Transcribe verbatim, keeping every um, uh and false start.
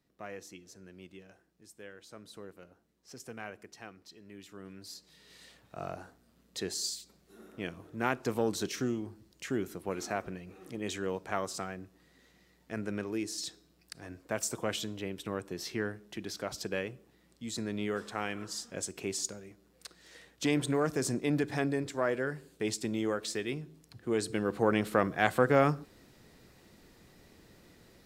biases in the media? Is there some sort of a systematic attempt in newsrooms uh, to, you know, not divulge the true truth of what is happening in Israel, Palestine, and the Middle East? And that's the question James North is here to discuss today, using the New York Times as a case study. James North is an independent writer based in New York City who has been reporting from Africa,